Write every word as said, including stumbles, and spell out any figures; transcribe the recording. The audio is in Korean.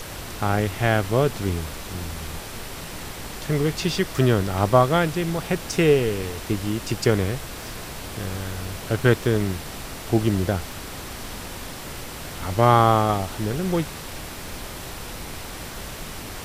I have a dream. 음. 천구백칠십구 년 아바가 이제 뭐 해체되기 직전에 에, 발표했던 곡입니다. 아바 하면은 뭐